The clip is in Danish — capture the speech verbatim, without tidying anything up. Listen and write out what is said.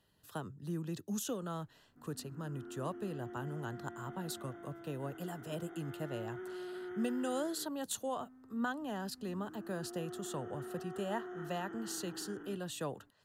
frem leve lidt usundere, kunne jeg tænke mig et nyt job, eller bare nogle andre arbejdsopgaver, eller hvad det end kan være. Men noget, som jeg tror, mange af os glemmer at gøre status over, fordi det er hverken sexet eller sjovt,